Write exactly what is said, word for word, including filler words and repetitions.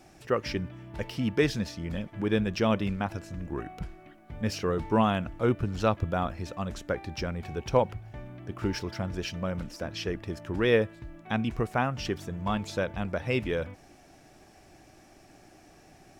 construction a key business unit within the Jardine Matheson Group. Mister O'Brien opens up about his unexpected journey to the top, the crucial transition moments that shaped his career, and the profound shifts in mindset and behavior